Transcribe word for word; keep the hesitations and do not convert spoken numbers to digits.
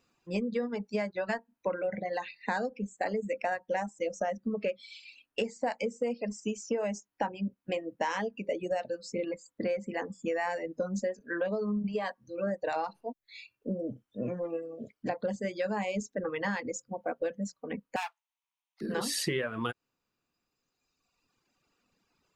Bien, yo metí a yoga por lo relajado que sales de cada clase, o sea, es como que esa, ese ejercicio es también mental, que te ayuda a reducir el estrés y la ansiedad. Entonces, luego de un día duro de trabajo, mm, mm, la clase de yoga es fenomenal, es como para poder desconectar, ¿no? Sí, además